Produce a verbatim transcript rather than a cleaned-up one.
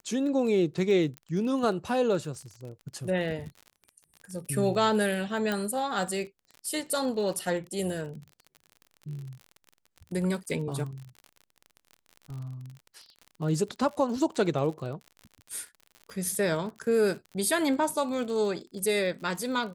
주인공이 되게 유능한 파일럿이었었어요. 그쵸? 네. 그래서 음. 교관을 하면서 아직 실전도 잘 뛰는 음. 능력쟁이죠. 아, 아, 아, 이제 또 탑건 후속작이 나올까요? 글쎄요. 그 미션 임파서블도 이제 마지막